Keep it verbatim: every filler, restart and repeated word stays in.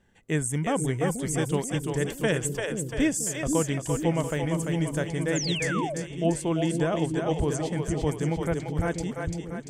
As Zimbabwe has to settle its debt first, this, according to former Finance Minister Tendai Biti, also leader of the opposition People's Democratic Party,